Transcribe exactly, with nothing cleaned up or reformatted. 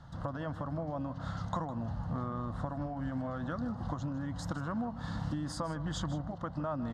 Продаємо формовану крону, формуємо ялинку, кожен рік стрижемо і найбільше був попит на них.